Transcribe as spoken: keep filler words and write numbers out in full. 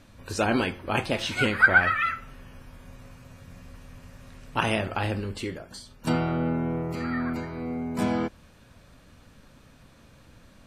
because I might, I actually can't cry. I have, I have no tear ducts.